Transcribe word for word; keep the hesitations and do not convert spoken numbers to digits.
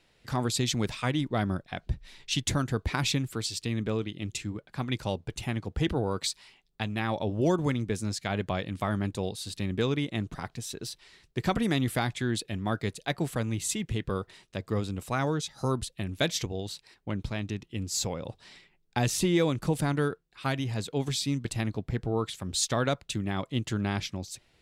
conversation with Heidi Reimer-Epp. She turned her passion for sustainability into a company called Botanical Paperworks, a now award-winning business guided by environmental sustainability and practices. The company manufactures and markets eco-friendly seed paper that grows into flowers, herbs, and vegetables when planted in soil. As C E O and co-founder, Heidi has overseen Botanical Paperworks from startup to now international